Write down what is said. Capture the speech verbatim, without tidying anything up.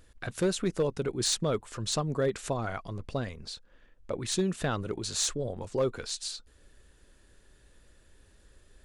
At first we thought that it was smoke from some great fire on the plains, but we soon found that it was a swarm of locusts.